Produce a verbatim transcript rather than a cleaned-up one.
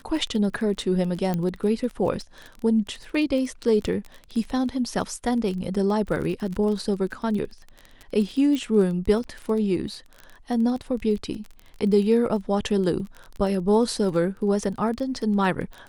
question occurred to him again with greater force when three days later he found himself standing in the library at Borlsover-Conyers, a huge room built for use, and not for beauty, in the year of Waterloo, by a Borlsover who was an ardent admirer